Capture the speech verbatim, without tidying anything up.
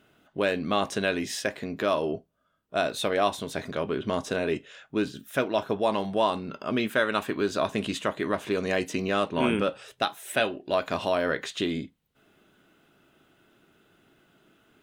when Martinelli's second goal, uh, sorry, Arsenal's second goal, but it was Martinelli, was felt like a one-on-one. I mean, fair enough, it was, I think he struck it roughly on the eighteen-yard line, mm. but that felt like a higher X G.